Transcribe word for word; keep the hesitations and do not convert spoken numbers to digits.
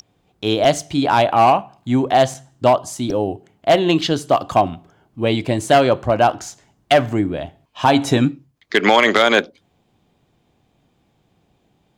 aspirus dot co, and linkshirs dot com, where you can sell your products everywhere. Hi, Tim. Good morning, Bernard.